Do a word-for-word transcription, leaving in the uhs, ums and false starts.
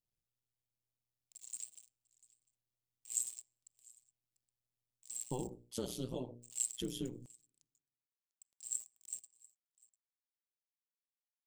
哦，这时候就是